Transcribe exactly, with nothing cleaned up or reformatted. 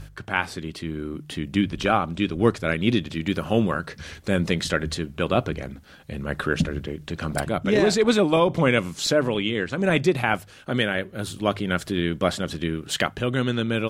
capacity to to do the job, do the work that I needed to do, do the homework, then things started to build up again, and my career started to, to come back up. But yeah. it was it was a low point of several years. I mean, I did have. I mean, I was lucky enough to do, blessed enough to do Scott Pilgrim in the middle